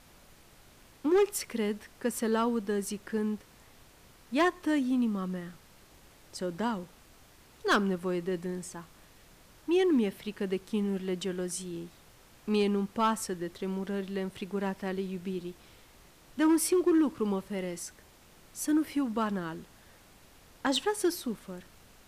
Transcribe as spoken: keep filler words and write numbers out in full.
Mulți cred că se laudă zicând: iată inima mea, ți-o dau, n-am nevoie de dânsa. Mie nu mi-e frică de chinurile geloziei, mie nu-mi pasă de tremurările înfrigurate ale iubirii. De un singur lucru mă feresc, să nu fiu banal. Aș vrea să sufăr,